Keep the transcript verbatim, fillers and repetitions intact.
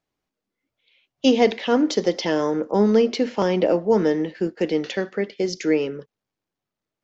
He had come to the town only to find a woman who could interpret his dream.